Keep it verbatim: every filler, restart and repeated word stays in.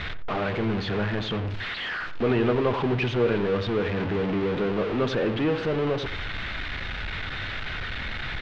Ahora que mencionas eso, bueno, yo no conozco mucho sobre el negocio de Airbnb, entonces no, no sé, el tuyo está en unos...